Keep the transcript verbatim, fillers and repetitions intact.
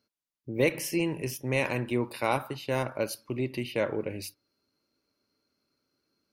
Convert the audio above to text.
Vexin ist mehr ein geographischer als politischer oder historischer Ort.